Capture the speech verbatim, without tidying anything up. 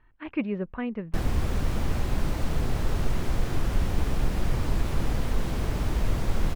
I could use a pint of...